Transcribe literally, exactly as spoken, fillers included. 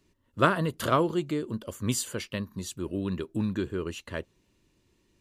war eine traurige und auf Missverständnis beruhende Ungehörigkeit